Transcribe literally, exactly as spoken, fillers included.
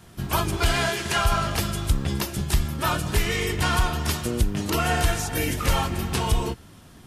América Latina, tú eres mi canto.